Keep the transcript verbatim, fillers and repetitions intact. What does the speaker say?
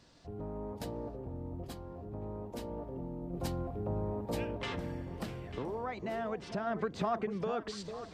Right now, it's time for Talking Books.